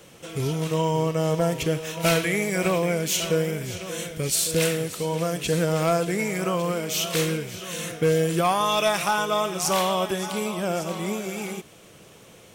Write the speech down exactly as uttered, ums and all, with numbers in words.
نون و نمک علی رو عشقه، دست کمک علی رو عشقه، به یار حلال زادگی علی.